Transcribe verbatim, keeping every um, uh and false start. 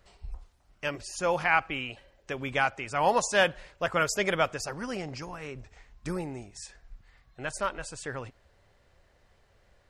am so happy that we got these. I almost said, like when I was thinking about this, I really enjoyed doing these. And that's not necessarily